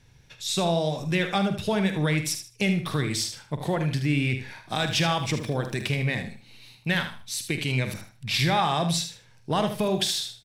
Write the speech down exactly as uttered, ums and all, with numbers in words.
saw their unemployment rates increase, according to the uh, jobs report that came in. Now, speaking of jobs, a lot of folks